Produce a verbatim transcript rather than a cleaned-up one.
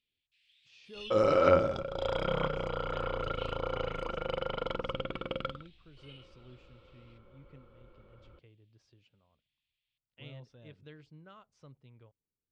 show uh. When we present a solution to you, you can make an educated decision on it. And well if there's not something going